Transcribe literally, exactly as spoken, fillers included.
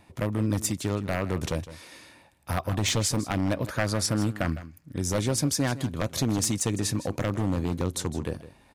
opravdu necítil dál dobře. A odešel jsem a neodcházel jsem nikam. Zažil jsem si nějaký dva, tři měsíce, kdy jsem opravdu nevěděl, co bude.